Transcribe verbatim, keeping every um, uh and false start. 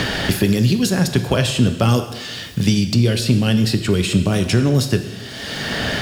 And he was asked a question about the D R C mining situation by a journalist at